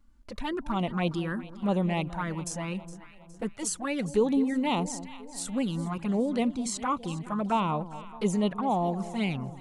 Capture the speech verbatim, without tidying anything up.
"Depend upon it, my dear," Mother Magpie would say, "that this way of building your nest, swinging like an old empty stocking from a bough, isn't at all the thing.